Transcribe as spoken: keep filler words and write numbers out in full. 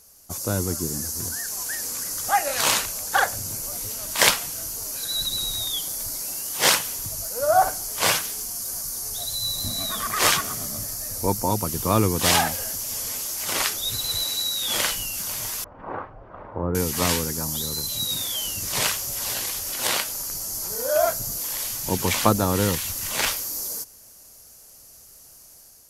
Αυτά εδώ, κύριε Νεφίλε. Όπα, όπα, και το άλογο τώρα. Ωραίος, μπράβο ρε Γκάμελε, ωραίος. Όπως πάντα ωραίος.